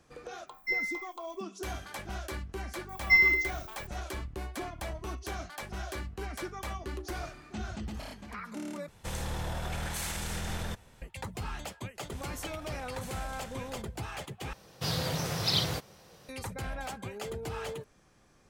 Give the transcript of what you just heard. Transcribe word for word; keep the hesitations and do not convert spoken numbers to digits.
Desce com a mão no chão, desce com a mão no chão, com a mão no chão, desce com a mão no chão. Vai ser derrubado, escarado.